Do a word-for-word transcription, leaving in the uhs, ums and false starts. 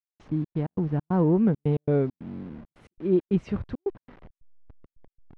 c'est Ikea ou Zara Home, mais euh, et, et surtout